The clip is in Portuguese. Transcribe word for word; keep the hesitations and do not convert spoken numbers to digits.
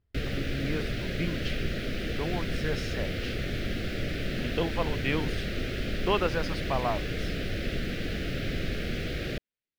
Êxodo vinte, do um ao dezessete. Então falou Deus todas essas palavras.